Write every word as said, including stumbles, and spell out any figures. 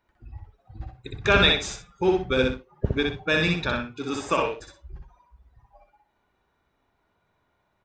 It connects Hopewell with Pennington to the south.